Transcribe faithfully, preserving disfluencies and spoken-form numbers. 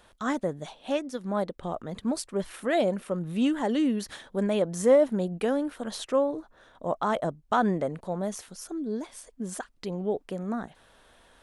Either the heads of my department must refrain from view-halloos when they observe me going for a stroll, or I abandon commerce for some less exacting walk in life.